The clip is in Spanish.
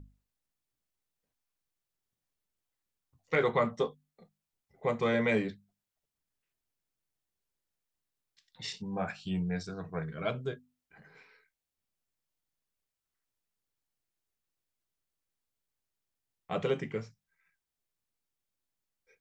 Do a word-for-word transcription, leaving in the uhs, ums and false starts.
Pero ¿cuánto, cuánto debe medir? Imagínese, es re grande. Atléticas.